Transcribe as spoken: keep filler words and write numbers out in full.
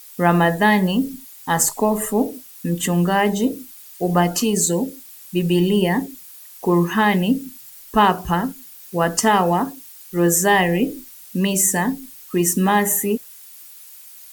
Ramadhani, askofu, mchungaji, ubatizo, Biblia, Qur'ani, papa, watawa, rozari, misa, Krismasi.